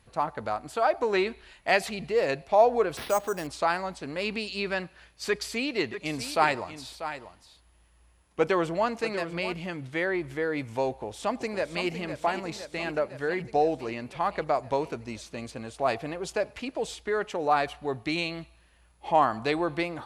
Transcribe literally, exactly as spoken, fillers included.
talk about. And so I believe, as he did, Paul would have suffered in silence and maybe even succeeded, succeeded in silence. In silence. But there was one thing that made him very, very vocal, something that made him finally stand up very boldly and talk about both of these things in his life. And it was that people's spiritual lives were being harmed. They were being